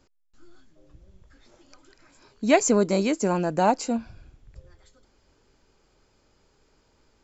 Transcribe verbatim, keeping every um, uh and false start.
я сегодня ездила на дачу